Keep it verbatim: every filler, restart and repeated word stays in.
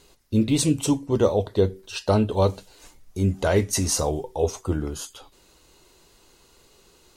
In diesem Zug wurde auch der Standort in Deizisau aufgelöst.